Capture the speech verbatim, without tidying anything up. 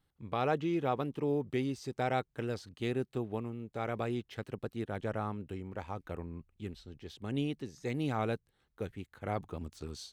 بالاجی راون ترٛوو بیٚیہِ ستارہ قلعس گیرٕ تہٕ ووٚنُن تارابھائی چھترپتی راجارام دویم رہا کرُن، ییٚمہِ سٕنٛز جسمٲنی تہٕ ذہنی حالت کٲفی خراب گٔمٕژ ٲس۔